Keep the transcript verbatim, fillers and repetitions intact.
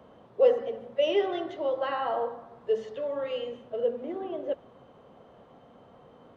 was in failing to allow the stories of the millions of